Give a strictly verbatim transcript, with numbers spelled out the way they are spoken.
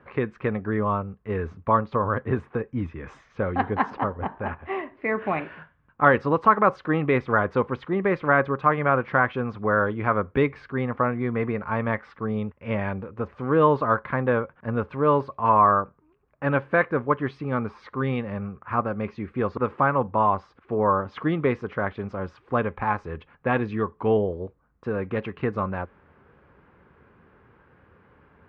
kids can agree on is Barnstormer is the easiest. So you could start with that. Fair point. All right, so let's talk about screen-based rides. So for screen-based rides, we're talking about attractions where you have a big screen in front of you, maybe an IMAX screen, and the thrills are kind of, and the thrills are an effect of what you're seeing on the screen and how that makes you feel. So the final boss for screen-based attractions is Flight of Passage. That is your goal to get your kids on that.